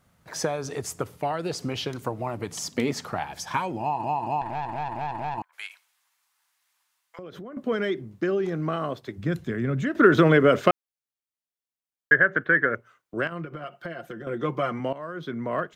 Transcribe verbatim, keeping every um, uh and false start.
says it's the farthest mission for one of its spacecrafts. How long? Well, it's one point eight billion miles to get there. You know, Jupiter's only about five. They have to take a roundabout path. They're going to go by Mars in March.